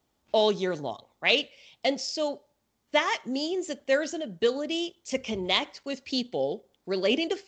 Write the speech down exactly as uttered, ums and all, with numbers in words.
all year long, right? And so that means that there's an ability to connect with people relating to